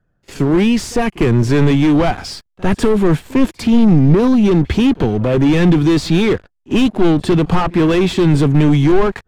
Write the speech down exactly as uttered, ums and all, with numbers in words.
three seconds in the U S That's over fifteen million people by the end of this year, equal to the populations of New York,